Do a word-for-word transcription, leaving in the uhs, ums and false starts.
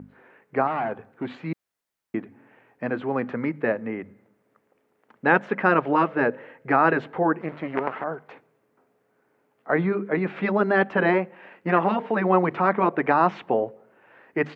God who sees need and is willing to meet that need. That's the kind of love that God has poured into your heart. Are you, are you feeling that today? You know, hopefully when we talk about the gospel, it's